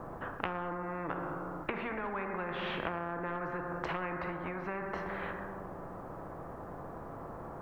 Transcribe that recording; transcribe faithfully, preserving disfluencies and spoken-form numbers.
Um, if you know English, uh, now is the time to use it.